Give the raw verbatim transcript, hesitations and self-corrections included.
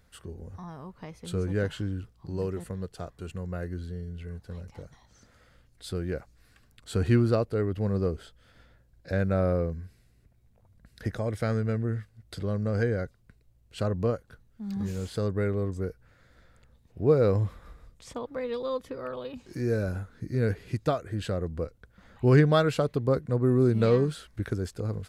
school one. Oh, okay. So, so you like actually a, load it from the top. There's no magazines or anything like goodness. that. So, yeah. So he was out there with one of those. And um, he called a family member to let him know, hey, I shot a buck. Mm. You know, celebrate a little bit. Well. Celebrate a little too early. Yeah. You know, he thought he shot a buck. Well, he might have shot the buck. Nobody really yeah. knows because they still haven't